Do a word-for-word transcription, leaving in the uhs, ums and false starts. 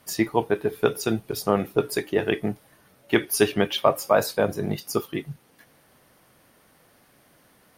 Die Zielgruppe der vierzehn- bis neunundvierzigjährigen gibt sich mit Schwarz-Weiß-Fernsehen nicht zufrieden.